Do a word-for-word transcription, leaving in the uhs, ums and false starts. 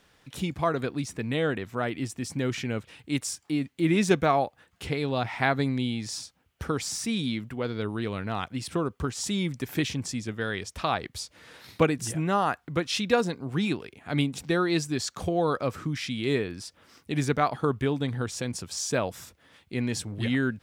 key part of at least the narrative, right, is this notion of it's it, it is about Kayla having these perceived, whether they're real or not, these sort of perceived deficiencies of various types, but it's yeah. not, but she doesn't really. I mean, there is this core of who she is. It is about her building her sense of self in this weird